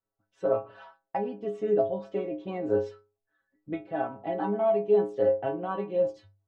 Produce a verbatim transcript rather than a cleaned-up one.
So I hate to see the whole state of Kansas become, and I'm not against it. I'm not against